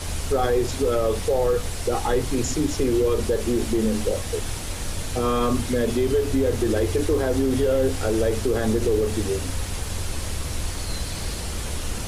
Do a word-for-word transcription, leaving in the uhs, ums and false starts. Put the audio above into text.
prize uh, for the I P C C work that he's been involved in. Um, David, we are delighted to have you here. I'd like to hand it over to you.